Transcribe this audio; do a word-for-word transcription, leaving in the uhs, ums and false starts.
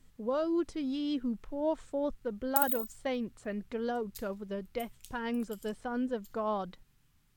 Woe to ye who pour forth the blood of saints and gloat over the death pangs of the sons of God.